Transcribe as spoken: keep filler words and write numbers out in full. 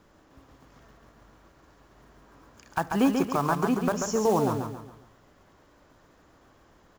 Атлетико Мадрид, Барселона.